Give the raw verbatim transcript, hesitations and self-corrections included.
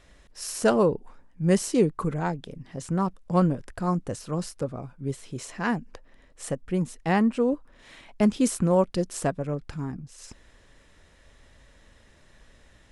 So, Monsieur Kuragin has not honored Countess Rostova with his hand, said Prince Andrew, and he snorted several times.